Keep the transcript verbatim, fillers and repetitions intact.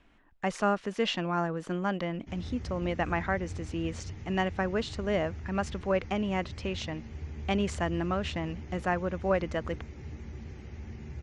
I saw a physician while I was in London, and he told me that my heart is diseased, and that if I wish to live, I must avoid any agitation, any sudden emotion, as I would avoid a deadly